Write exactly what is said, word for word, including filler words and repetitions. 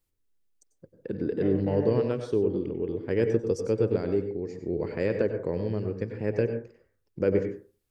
ال- الموضوع نفسه وال- والحاجات التاسكات اللي عليك وش- وحياتك عموما، روتين حياتك بقى بيختلف